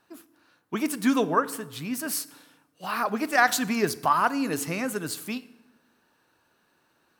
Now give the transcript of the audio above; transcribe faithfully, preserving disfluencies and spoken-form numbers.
We get to do the works that Jesus, wow, we get to actually be his body and his hands and his feet.